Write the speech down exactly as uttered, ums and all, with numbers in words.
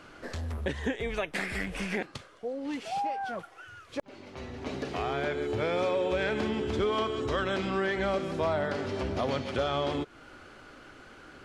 It was like, holy shit, Joe. Joe. I fell into a burning ring of fire. I went down.